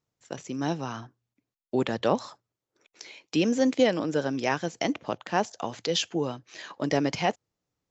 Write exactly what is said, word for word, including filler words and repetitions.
was sie mal war. Oder doch? Dem sind wir in unserem Jahresend-Podcast auf der Spur. Und damit herzlich